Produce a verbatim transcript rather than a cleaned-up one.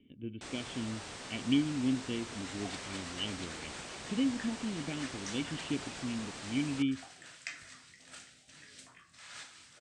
the discussion at noon Wednesday from the Georgia Public Library. Today we're talking about the relationship between the community